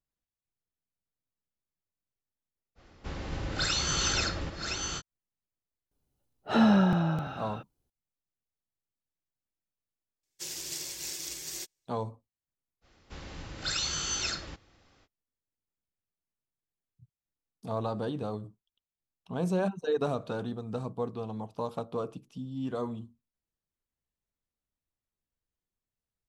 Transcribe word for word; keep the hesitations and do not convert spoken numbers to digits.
آه. آه. آه لأ بعيدة أوي. ما هي زيها زي دهب تقريبا، دهب برضو أنا لما رحتها خدت وقت كتير أوي.